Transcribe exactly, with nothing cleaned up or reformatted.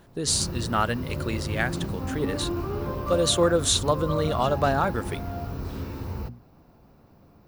This is not an ecclesiastical treatise, but a sort of slovenly autobiography.